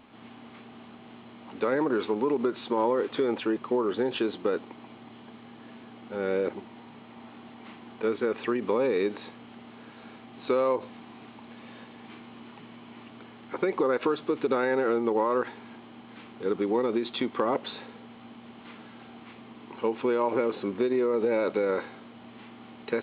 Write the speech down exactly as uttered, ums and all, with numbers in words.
Diameter is a little bit smaller at two and three quarters inches, but uh, does have three blades. So I think when I first put the diameter in the water, it'll be one of these two props. Hopefully I'll have some video of that uh,